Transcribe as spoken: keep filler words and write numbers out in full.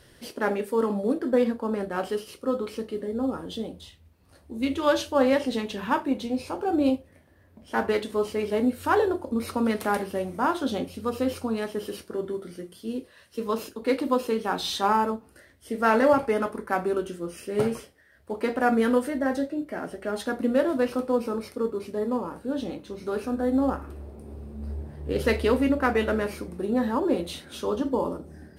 Para mim foram muito bem recomendados esses produtos aqui da Inoar, gente. O vídeo hoje foi esse, gente, rapidinho, só para mim saber de vocês aí. Me fale no, nos comentários aí embaixo, gente, se vocês conhecem esses produtos aqui, se você, o que que vocês acharam, se valeu a pena pro cabelo de vocês, porque pra mim é novidade aqui em casa, que eu acho que é a primeira vez que eu tô usando os produtos da Inoar, viu, gente? Os dois são da Inoar. Esse aqui eu vi no cabelo da minha sobrinha, realmente, show de bola.